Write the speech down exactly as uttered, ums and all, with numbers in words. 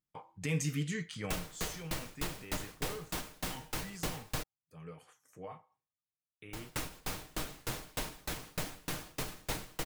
d'individus qui ont surmonté des épreuves en puisant dans leur foi et